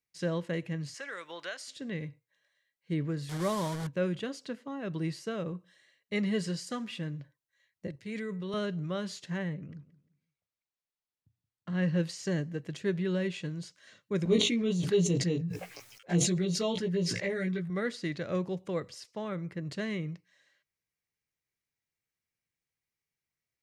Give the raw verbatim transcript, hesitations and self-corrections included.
himself a considerable destiny. He was wrong, though justifiably so, in his assumption that Peter Blood must hang. I have said that the tribulations with which he was visited as a result of his errand of mercy to Oglethorpe's farm contained